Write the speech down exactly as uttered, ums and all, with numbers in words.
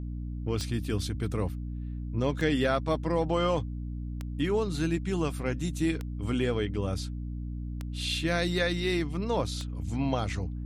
— восхитился Петров. «Ну-ка я попробую». И он залепил Афродите в левый глаз. «Ща я ей в нос вмажу»,